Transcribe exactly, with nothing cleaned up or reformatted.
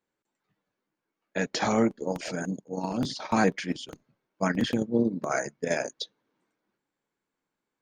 A third offence was high treason, punishable by death.